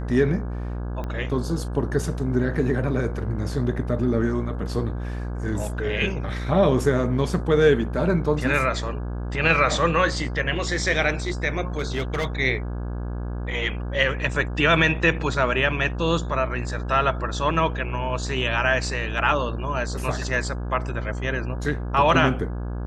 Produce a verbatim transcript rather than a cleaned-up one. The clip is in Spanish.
tiene. Okay. Entonces, ¿por qué se tendría que llegar a la determinación de quitarle la vida a una persona? Este, okay. Ajá, o sea, no se puede evitar, entonces. Tienes razón, tienes razón, ¿no? Y si tenemos ese gran sistema, pues yo creo que eh, efectivamente, pues habría métodos para reinsertar a la persona o que no se llegara a ese grado, ¿no? A eso, no sé si a esa parte te refieres, ¿no? Sí, ahora, totalmente.